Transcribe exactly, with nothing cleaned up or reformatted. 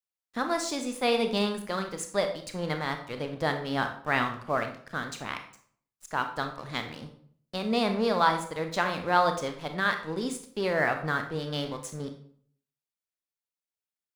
How much does he say the gang's going to split between them after they've done me up brown according to contract? Scoffed Uncle Henry. And Nan realized that her giant relative had not the least fear of not being able to meet